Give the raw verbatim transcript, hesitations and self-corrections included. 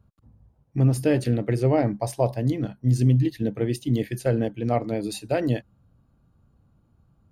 Мы настоятельно призываем посла Танина незамедлительно провести неофициальное пленарное заседание